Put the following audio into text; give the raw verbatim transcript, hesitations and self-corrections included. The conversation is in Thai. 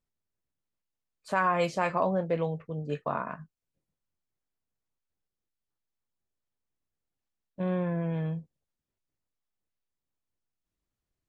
ใช่ใช่เขาเอาเงินไปลงทุนดีกว่าอืม